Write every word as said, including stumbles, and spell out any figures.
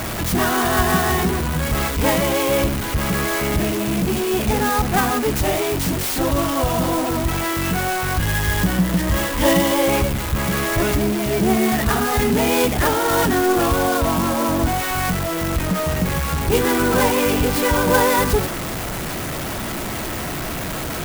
nine K. Baby, it all probably takes a soul. Hey, did I make on a roll? Either way, it's your word to